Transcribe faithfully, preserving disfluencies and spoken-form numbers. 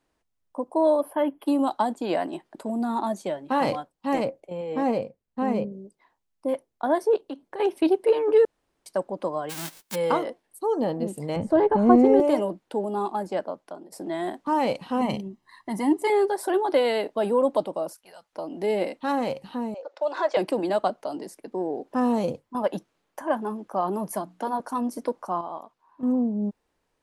ここ最近はアジアに、東南アジアにハはい、マってはい、て、はい、はい。うん、で、私一回フィリピン留学したことがありましあ、て、そうなんでうん、すね。それがへ初めてえ、の東南アジアだったんですね。はい、はい、うん、で全然私それまではヨーロッパとかが好きだったんで、はい、はい、東南アジア興味なかったんですけど、はい。なんか行ったらなんかあの雑多な感じとか、うん、うん。